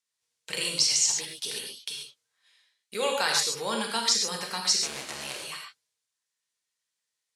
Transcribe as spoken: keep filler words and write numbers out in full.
Prinsessa Pikkiriikki. Julkaistu vuonna kaksituhattakaksikymmentäneljä.